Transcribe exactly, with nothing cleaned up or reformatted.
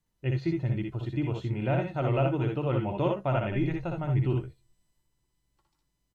Existen dispositivos similares a lo largo de todo el motor para medir estas magnitudes.